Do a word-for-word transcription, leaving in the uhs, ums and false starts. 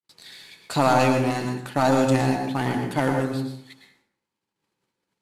cryogenic, cryogenic plant carbons.